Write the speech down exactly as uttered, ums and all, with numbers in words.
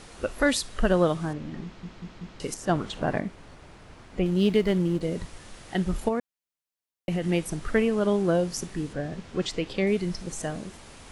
But first, put a little honey in. It tastes so much better. They kneaded and kneaded, and before they had made some pretty little loaves of bee bread, which they carried into the cells.